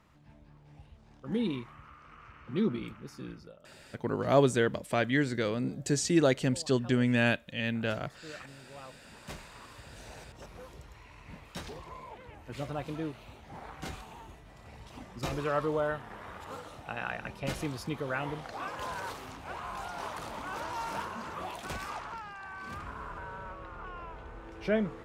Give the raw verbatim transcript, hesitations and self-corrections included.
For me, a newbie, this is uh, like whatever. I was there about five years ago, and to see like him still doing that, and uh, there's nothing I can do. Zombies are everywhere. I, I, I can't seem to sneak around them. Shame.